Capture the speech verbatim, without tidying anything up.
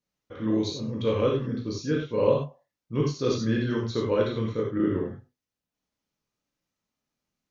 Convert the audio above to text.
bloß an Unterhaltung interessiert war, nutzt das Medium zur weiteren Verblödung.